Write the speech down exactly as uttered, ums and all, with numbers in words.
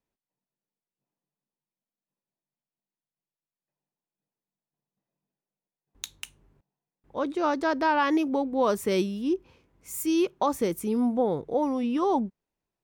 Ojú ọjọ́ dára ní gbogbo ọ̀sẹ̀ yìí sí ọ̀sẹ̀ tí ń bọ̀. Oòrùn yóò